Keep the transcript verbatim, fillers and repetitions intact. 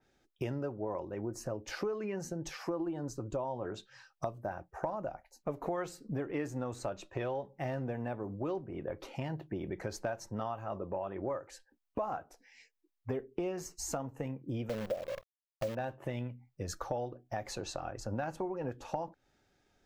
in the world. They would sell trillions and trillions of dollars of that product. Of course, there is no such pill, and there never will be. There can't be, because that's not how the body works. But there is something even better, and that thing is called exercise. And that's what we're going to talk about.